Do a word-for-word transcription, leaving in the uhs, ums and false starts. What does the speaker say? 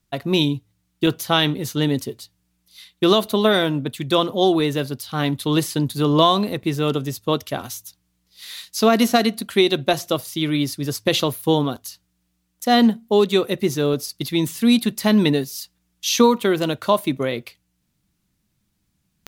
like me, your time is limited. You love to learn, but you don't always have the time to listen to the long episode of this podcast. So I decided to create a best-of series with a special format. ten audio episodes between three to ten minutes, shorter than a coffee break.